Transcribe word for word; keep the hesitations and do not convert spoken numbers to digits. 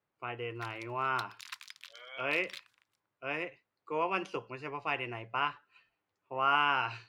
Friday Night ว่า เอ เอ้ย เอ้ย กูว่าวันศุกร์ไม่ใช่เพราะ Friday Night เปล่า? เพราะว่า